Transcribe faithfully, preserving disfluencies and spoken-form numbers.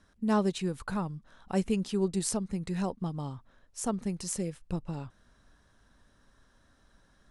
Now that you have come, I think you will do something to help Mama, something to save Papa.